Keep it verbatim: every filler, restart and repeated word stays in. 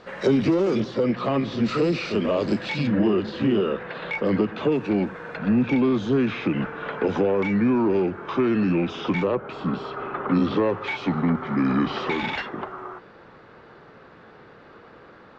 Endurance and concentration are the key words here, and the total utilization of our neurocranial synapses is absolutely essential.